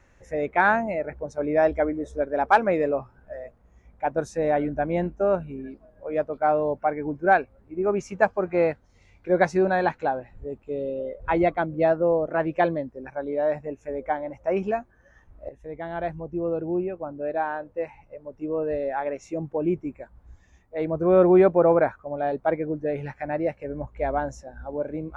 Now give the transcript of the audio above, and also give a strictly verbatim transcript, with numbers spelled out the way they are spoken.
FEDECAN, eh, responsabilidad del Cabildo Insular de La Palma y de los eh, catorce ayuntamientos, y hoy ha tocado Parque Cultural. Y digo visitas porque creo que ha sido una de las claves de que haya cambiado radicalmente las realidades del FEDECAN en esta isla. El FEDECAN ahora es motivo de orgullo cuando era antes motivo de agresión política. Y motivo de orgullo por obras como la del Parque Cultural de Islas Canarias, que vemos que avanza a buen ritmo,